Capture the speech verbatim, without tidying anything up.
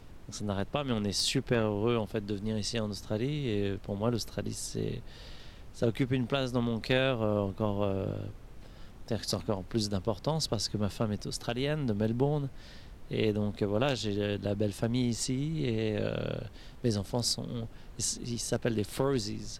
Donc ça n'arrête pas, mais on est super heureux en fait de venir ici en Australie. Et pour moi, l'Australie, c'est, ça occupe une place dans mon cœur euh, encore, euh, peut-être que c'est encore plus d'importance parce que ma femme est australienne de Melbourne. Et donc euh, voilà, j'ai de la belle famille ici et euh, mes enfants sont, ils, ils s'appellent des Frozies.